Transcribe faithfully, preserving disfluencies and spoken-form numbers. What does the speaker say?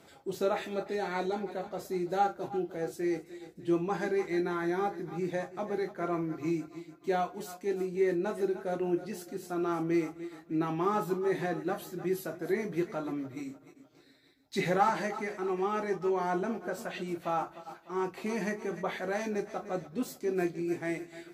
उस रहमत आलम का कसीदा कहूँ कैसे, जो महर इनायात भी है अब्र करम भी, क्या उसके लिए नजर करूँ जिसकी सना में नमाज में है लफ्ज भी सतरें भी कलम भी। चेहरा है कि अनवार दो आलम का सहीफा, आंखें हैं कि बहरैन तक़द्दुस के नगी हैं,